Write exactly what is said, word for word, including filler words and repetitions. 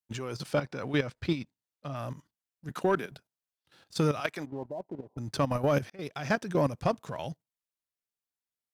enjoy is the fact that we have Pete um, recorded so that I can go back to this and tell my wife, hey, I had to go on a pub crawl.